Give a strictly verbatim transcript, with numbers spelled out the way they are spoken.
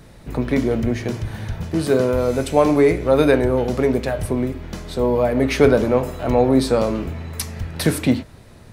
complete your ablution. This, uh, that's one way rather than you know opening the tap fully. So I make sure that you know I'm always um, thrifty.